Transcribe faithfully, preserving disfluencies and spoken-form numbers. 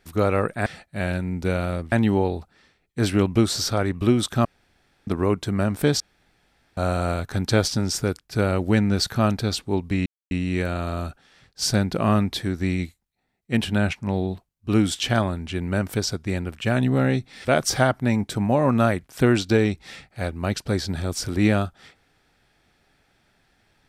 We've got our and uh, annual Israel Blues Society Blues Con- The Road to Memphis. Uh, contestants that uh, win this contest will be uh, sent on to the International Blues Challenge in Memphis at the end of January. That's happening tomorrow night, Thursday, at Mike's Place in Herzliya.